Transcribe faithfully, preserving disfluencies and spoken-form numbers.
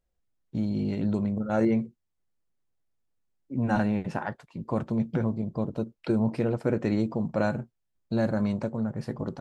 y el domingo nadie, nadie, exacto, ¿quién corta un espejo? ¿Quién corta? Tuvimos que ir a la ferretería y comprar la herramienta con la que se corta.